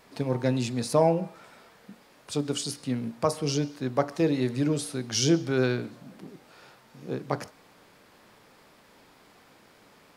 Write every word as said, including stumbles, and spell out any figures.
w tym organizmie są. Przede wszystkim pasożyty, bakterie, wirusy, grzyby, bakterie.